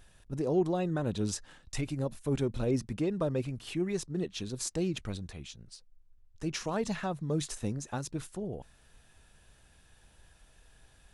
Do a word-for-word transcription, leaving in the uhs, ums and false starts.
But the old line managers taking up photoplays begin by making curious miniatures of stage presentations. They try to have most things as before.